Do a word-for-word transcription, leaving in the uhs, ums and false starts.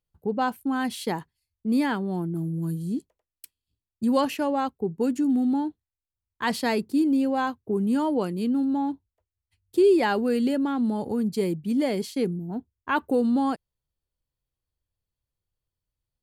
àkóbá fún àṣà ní àwọn ọ̀nà wọ̀nyí. Ìwọṣọ wa kò bójúmu mọ́. Àṣà ìkíni wa kò ní ọ̀wọ̀ nínú mọ́. Kí ìyàwó ilé má mọ oúnjẹ ìbílẹ̀ sè mọ́. A kò mọ